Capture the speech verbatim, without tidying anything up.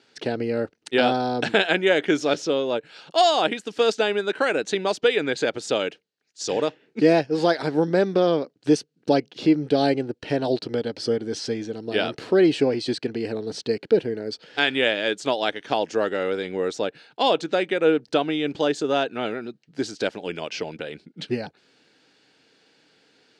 cameo. Yeah. Um, and yeah, because I saw like, oh, he's the first name in the credits. He must be in this episode. Sorta. Yeah, it was like, I remember this, like him dying in the penultimate episode of this season. I'm like, yeah. I'm pretty sure he's just going to be a head on a stick, but who knows? And yeah, it's not like a Khal Drogo thing where it's like, oh, did they get a dummy in place of that? No, no, no this is definitely not Sean Bean. Yeah.